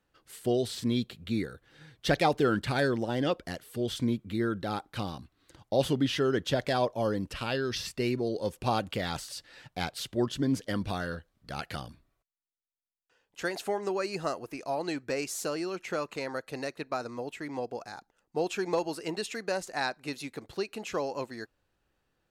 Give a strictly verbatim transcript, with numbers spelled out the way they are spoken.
Full Sneak Gear. Check out their entire lineup at full sneak gear dot com. Also be sure to check out our entire stable of podcasts at sportsmans empire dot com. Transform the way you hunt with the all-new Base cellular trail camera connected by the Moultrie mobile app. Moultrie Mobile's industry-best app gives you complete control over your